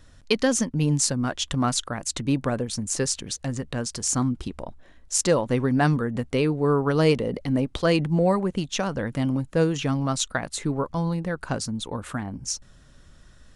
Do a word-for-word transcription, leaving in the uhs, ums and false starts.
It doesn't mean so much to muskrats to be brothers and sisters as it does to some people. Still, they remembered that they were related, and they played more with each other than with those young muskrats who were only their cousins or friends.